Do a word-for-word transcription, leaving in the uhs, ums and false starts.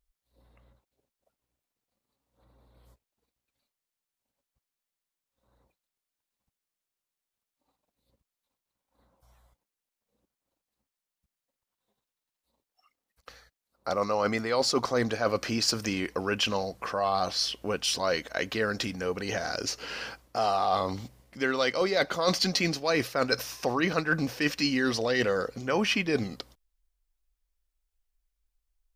I don't know. I mean, they also claim to have a piece of the original cross, which, like, I guarantee nobody has. Um, they're like, oh yeah, Constantine's wife found it three hundred fifty years later. No, she didn't.